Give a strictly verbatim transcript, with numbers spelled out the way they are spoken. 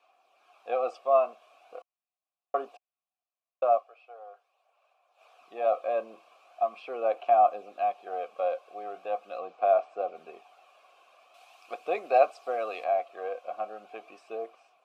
It was fun. Pretty tough for sure. Yeah, and I'm sure that count isn't accurate, but we were definitely past seventy. I think that's fairly accurate, one hundred fifty-six.